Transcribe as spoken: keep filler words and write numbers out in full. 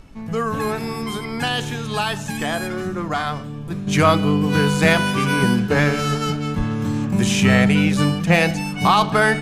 The ruins and ashes lie scattered around. The jungle is empty and bare. The shanties and tents all burnt